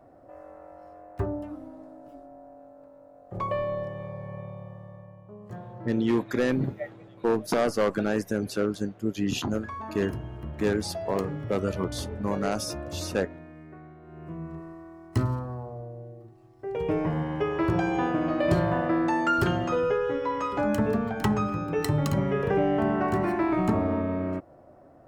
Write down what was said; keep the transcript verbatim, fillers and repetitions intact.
In Ukraine, Kobzars organize themselves into regional guilds or brotherhoods, known as shek.